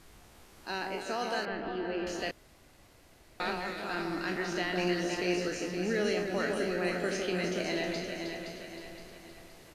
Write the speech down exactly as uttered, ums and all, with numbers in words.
Uh, it's all done in e-waste. Um, understanding of the space was really important for me when I first came into N F T.